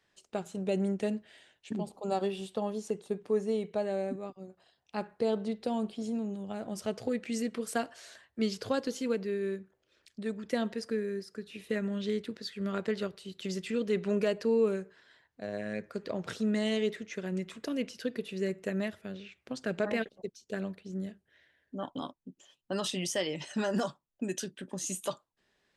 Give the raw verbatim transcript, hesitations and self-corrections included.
Petite partie de badminton. Je Mmh. pense qu'on aurait juste envie, c'est de se poser et pas d'avoir euh, à perdre du temps en cuisine. On aura, on sera trop épuisé pour ça. Mais j'ai trop hâte aussi, ouais, de, de goûter un peu ce que, ce que tu fais à manger et tout. Parce que je me rappelle, genre, tu, tu faisais toujours des bons gâteaux euh, euh, quand- en primaire et tout. Tu ramenais tout le temps des petits trucs que tu faisais avec ta mère. Enfin, je pense que t'as pas Ouais. perdu tes petits talents cuisinières. Non, non. Maintenant, je fais du salé. Maintenant, des trucs plus consistants.